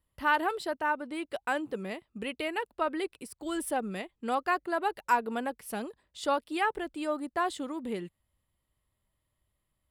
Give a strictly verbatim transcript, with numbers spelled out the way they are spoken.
अठारहम शताब्दीक अन्तमे ब्रिटेनक पब्लिक स्कूलसबमे नौका क्लबक आगमनक सङ्ग शौकिया प्रतियोगिता शुरू भेल।